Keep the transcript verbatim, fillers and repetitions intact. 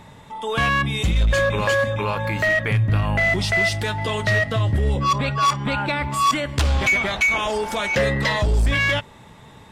Tu é perigo. Bloco, bloco de pentão. Os, os pentão de tambor. Vem cá, vem cá que cê toma. Quer caô, vai ter caô.